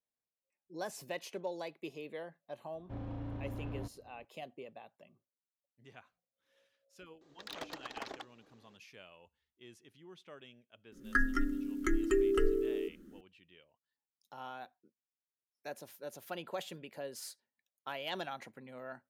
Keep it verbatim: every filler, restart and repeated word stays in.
less vegetable-like behavior at home, I think is uh, can't be a bad thing. Yeah. So one question I ask everyone who comes on the show is, if you were starting a business in the digital media space today, what would you do? Uh, that's a that's a funny question, because I am an entrepreneur